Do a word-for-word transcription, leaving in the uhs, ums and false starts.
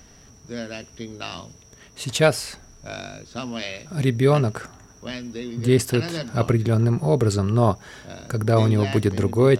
Сейчас ребенок действует определенным образом, но когда у него будет другое